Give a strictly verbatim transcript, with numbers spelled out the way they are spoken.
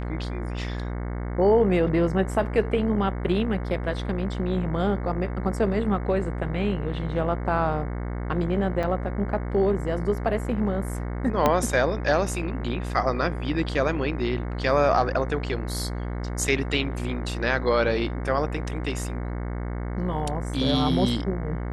com quinze. Oh, meu Deus, mas tu sabe que eu tenho uma prima que é praticamente minha irmã, com a me- aconteceu a mesma coisa também. Hoje em dia ela tá. A menina dela tá com quatorze, as duas parecem irmãs. Nossa, ela, ela assim, ninguém fala na vida que ela é mãe dele. Porque ela, ela tem o quê? Uns. Se ele tem vinte, né, agora. e- Então ela tem trinta e cinco. Nossa, é uma E, mocinha.